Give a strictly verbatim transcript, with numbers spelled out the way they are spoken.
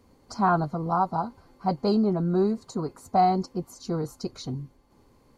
The town of Alava had been in a move to expand its jurisdiction.